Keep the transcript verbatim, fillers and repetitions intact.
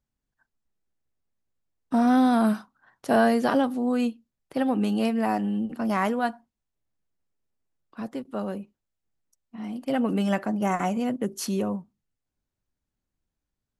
À, trời ơi, rõ là vui. Thế là một mình em là con gái luôn. Quá tuyệt vời. Đấy, thế là một mình là con gái, thế là được chiều.